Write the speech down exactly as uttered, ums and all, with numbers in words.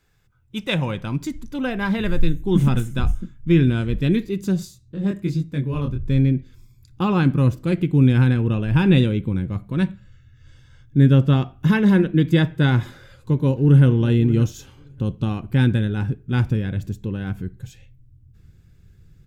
itse hoitaa. Mutta sitten tulee nämä helvetin Coulthardit ja Villeneuvet. Ja nyt itse asiassa hetki sitten, kun aloitettiin, niin Alain Prost, kaikki kunnia hänen uralleen. Hän ei ole ikuinen kakkonen. Niin tota, hänhän nyt jättää koko urheilulajin, jos tota, käänteinen lähtöjärjestys tulee F yksi.